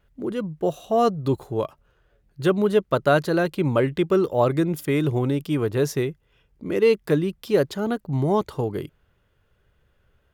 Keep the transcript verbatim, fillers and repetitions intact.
मुझे बहुत दुख हुआ जब मुझे पता चला कि मल्टीपल ऑर्गन फ़ेल होने की वजह से मेरे एक कलीग की अचानक मौत हो गई।